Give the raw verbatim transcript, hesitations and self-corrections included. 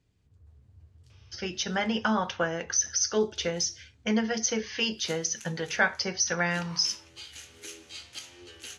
Feature many artworks, sculptures, innovative features and attractive surrounds.